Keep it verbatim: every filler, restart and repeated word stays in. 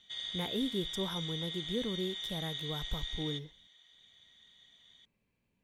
na ĩigĩtwo hamwe na gĩthiũrũrĩ kĩa rangi wa purple.